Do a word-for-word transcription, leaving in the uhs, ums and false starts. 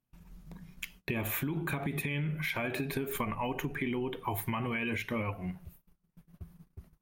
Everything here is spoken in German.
Der Flugkapitän schaltete von Autopilot auf manuelle Steuerung.